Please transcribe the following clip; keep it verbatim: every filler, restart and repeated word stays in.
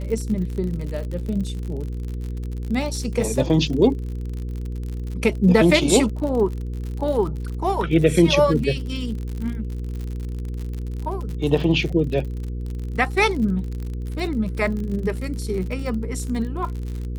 اسم الفيلم ده دافنشي كود. ماشي كسبت. دافنشي ايه؟ ك... دافنشي كود كود كود ايه دافنشي كود ده؟ ايه كود ايه دافنشي كود ده؟ ده فيلم فيلم كان دافنشي هي باسم اللوحة